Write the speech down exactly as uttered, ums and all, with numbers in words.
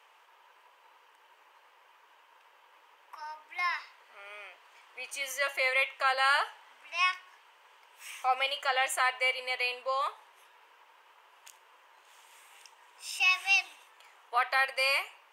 Cobra. Hmm. Which is your favorite color? Black. How many colors are there in a rainbow? Seven. What are they?